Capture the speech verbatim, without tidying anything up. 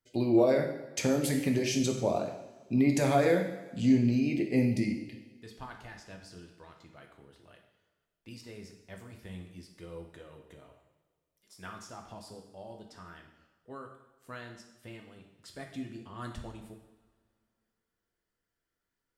Blue Wire, terms and conditions apply. Need to hire? You need Indeed. This podcast episode is brought to you by Coors Light. These days, everything is go, go, go. It's nonstop hustle all the time. Work, friends, family, expect you to be on twenty-four.